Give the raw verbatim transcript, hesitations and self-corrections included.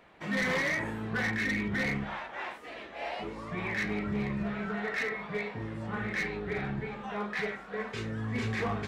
Rap shitty bitch. Being shitty bitch, money's on your shitty bitch. Money shitty bitch, please don't get me. Because